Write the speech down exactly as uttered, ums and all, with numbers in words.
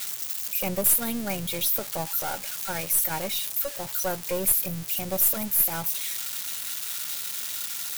Cambuslang Rangers Football Club are a Scottish football club based in Cambuslang, South